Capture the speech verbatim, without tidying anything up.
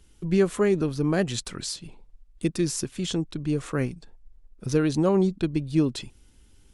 Be afraid of the magistracy. It is sufficient to be afraid. There is no need to be guilty.